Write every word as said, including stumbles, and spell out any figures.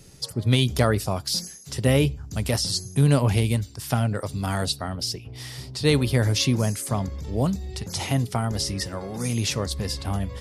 with me, Gary Fox. Today, my guest is Una O'Hagan, the founder of Mars Pharmacy. Today we hear how she went from one to ten pharmacies in a really short space of time